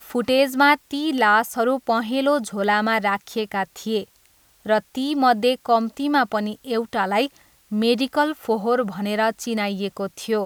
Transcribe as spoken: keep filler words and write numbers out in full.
फुटेजमा ती लासहरू पहेँलो झोलामा राखिएका थिए र तीमध्ये कम्तीमा पनि एउटालाई मेडिकल फोहोर भनेर चिनाइएको थियो।